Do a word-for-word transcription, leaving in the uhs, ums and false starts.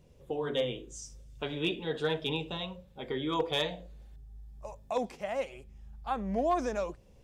Four days. Have you eaten or drank anything? Like, are you okay? O- okay? I'm more than okay.